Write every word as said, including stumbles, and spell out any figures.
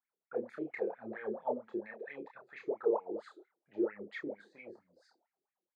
Benfica are now on to net eight official goals during two seasons.